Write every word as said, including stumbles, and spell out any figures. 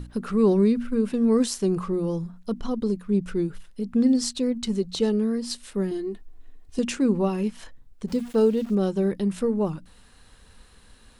A cruel reproof, and worse than cruel, a public reproof, administered to the generous friend, the true wife, the devoted mother, and for what?